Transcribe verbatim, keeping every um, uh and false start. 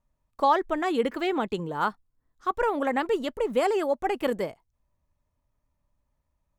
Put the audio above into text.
கால் பண்ணா எடுக்கவே மாட்டீங்களா? அப்புறம் உங்கள நம்பி எப்படி வேலைய ஒப்படைக்கிறது?